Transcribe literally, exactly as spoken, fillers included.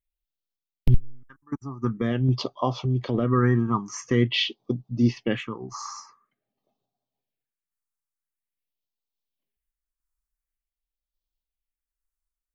Members of the band often collaborated on stage with these specials.